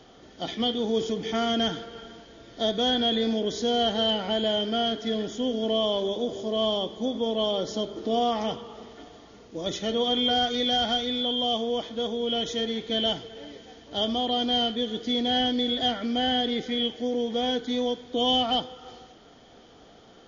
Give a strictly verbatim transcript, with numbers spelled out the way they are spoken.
أحمده سبحانه أبان لمرساها علامات صغرى وأخرى كبرى سطاعة، وأشهد أن لا إله إلا الله وحده لا شريك له أمرنا باغتنام الأعمار في القربات والطاعة،